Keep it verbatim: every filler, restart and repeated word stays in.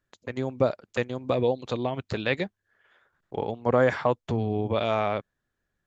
تاني يوم بقى تاني يوم بقى بقوم مطلعه من التلاجة، واقوم رايح حاطه بقى